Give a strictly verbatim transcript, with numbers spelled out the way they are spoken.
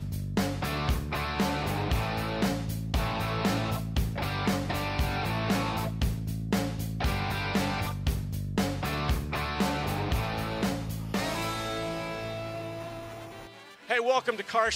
Hey, welcome to Car